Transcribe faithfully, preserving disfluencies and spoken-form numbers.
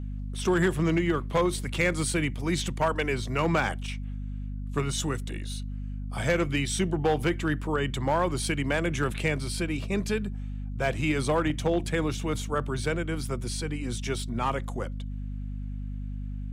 Story here from the New York Post. The Kansas City Police Department is no match for the Swifties. Ahead of the Super Bowl victory parade tomorrow, the city manager of Kansas City hinted that he has already told Taylor Swift's representatives that the city is just not equipped